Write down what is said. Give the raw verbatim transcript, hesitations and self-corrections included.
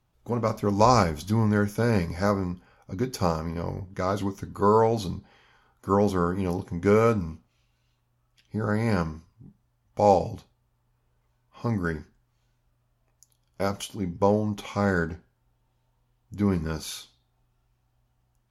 going about their lives, doing their thing, having a good time. You know, guys with the girls, and girls are, you know, looking good. And here I am, bald, hungry, absolutely bone tired doing this.